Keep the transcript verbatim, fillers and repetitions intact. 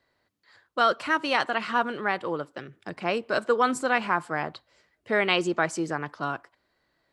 Well, caveat that I haven't read all of them, okay? But of the ones that I have read, Piranesi by Susanna Clarke.